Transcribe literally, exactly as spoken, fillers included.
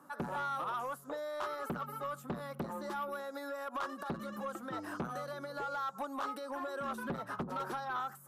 house में सब सोच में कैसे आऊं एमी वे बंदर के पोच में, अंधेरे में लाला अपन बन के घूमे रोशनी, अपना खाया